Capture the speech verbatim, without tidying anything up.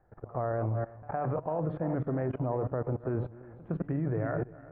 the car and have all the same information, all their preferences, just be there.